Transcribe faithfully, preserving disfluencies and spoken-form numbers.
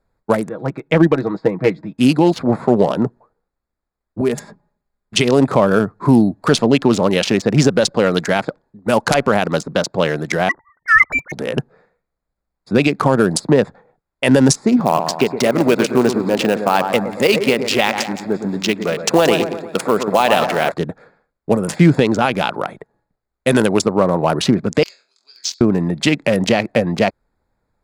right? That like everybody's on the same page. The Eagles were for one with Jalen Carter, who Chris Fallica was on yesterday, said he's the best player in the draft. Mel Kiper had him as the best player in the draft. Did. So they get Carter and Smith. And then the Seahawks get Devin Witherspoon, as we mentioned, at five, and they get Jackson Smith and Njigba at twenty, the first wideout drafted. One of the few things I got right. And then there was the run on wide receivers. But they Witherspoon and Njigba and Jack and Jack